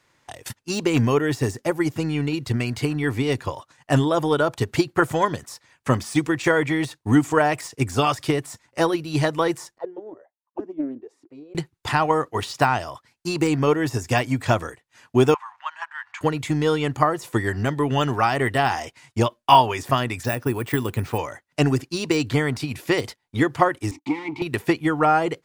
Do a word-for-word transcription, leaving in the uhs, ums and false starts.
eBay Motors has everything you need to maintain your vehicle and level it up to peak performance, from superchargers, roof racks, exhaust kits, L E D headlights, and more. Whether you're into speed, power, or style, eBay Motors has got you covered. With over one hundred twenty-two million parts for your number one ride or die, you'll always find exactly what you're looking for. And with eBay Guaranteed Fit, your part is guaranteed to fit your ride